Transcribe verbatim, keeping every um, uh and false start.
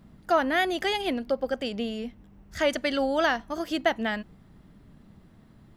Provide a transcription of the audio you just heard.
ก่อนหน้านี้ก็ยังเห็นตัวปกติดีใครจะไปรู้ล่ะว่าเขาคิดแบบนั้น